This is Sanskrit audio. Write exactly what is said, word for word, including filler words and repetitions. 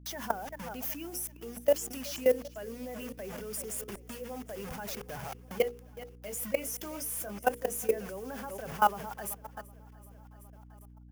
डिफ्यूस् इंटर्स्टिशियल पल्मनरी फाइब्रोसिस इत्येवं परिभाषितः यत् एस्बेस्टोस् सम्पर्कस्य गौणः प्रभावः अस्ति।